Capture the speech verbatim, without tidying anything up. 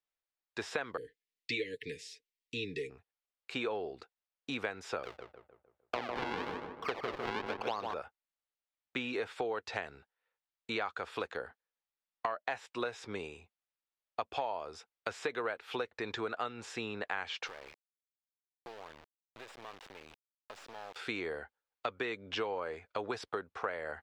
December, Diarkness, Eending, Ki-Old, Evenso, Kwanzaa, B four ten, Iaka Flicker, Are Estless Me, a pause, a cigarette flicked into an unseen ashtray. Born, this month me, a small fear, a big joy, a whispered prayer,